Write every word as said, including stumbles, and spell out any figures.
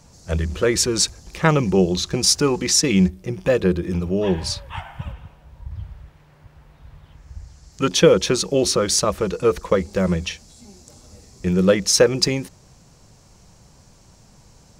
and in places, cannonballs can still be seen embedded in the walls. The church has also suffered earthquake damage. In the late seventeenth